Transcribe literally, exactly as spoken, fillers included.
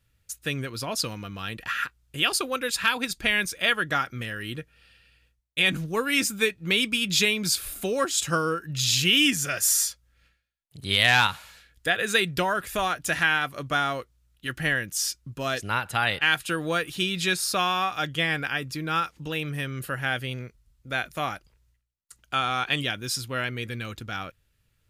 thing that was also on my mind. He also wonders how his parents ever got married and worries that maybe James forced her. Jesus. Yeah. That is a dark thought to have about your parents, but it's not tight. After what he just saw, again, I do not blame him for having that thought. Uh, and yeah, this is where I made the note about